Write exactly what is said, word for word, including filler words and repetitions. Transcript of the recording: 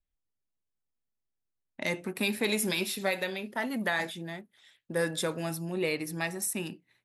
É porque, infelizmente, vai da mentalidade, né? da- de algumas mulheres. Mas, assim,